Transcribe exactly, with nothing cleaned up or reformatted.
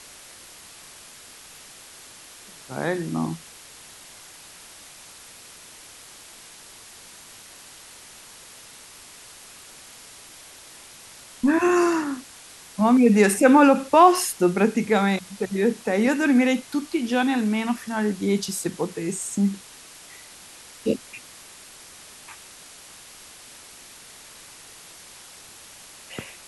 Bello. Ah! Oh mio Dio, siamo all'opposto praticamente io e te. Io dormirei tutti i giorni almeno fino alle dieci se potessi. Sì.